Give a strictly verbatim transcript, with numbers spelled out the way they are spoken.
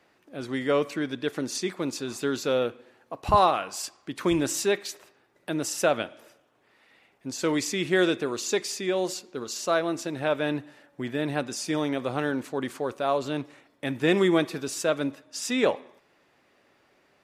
As we go through the different sequences, there's a, a pause between the sixth and the seventh. And so we see here that there were six seals, there was silence in heaven. We then had the sealing of the one hundred forty-four thousand, and then we went to the seventh seal.